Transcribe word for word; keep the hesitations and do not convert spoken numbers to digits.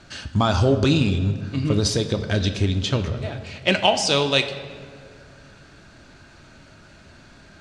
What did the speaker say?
my whole being mm-hmm. for the sake of educating children. Yeah, and also like